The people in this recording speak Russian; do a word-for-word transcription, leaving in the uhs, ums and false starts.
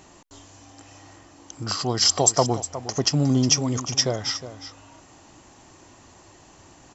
джой что с тобой ты почему мне ничего не включаешь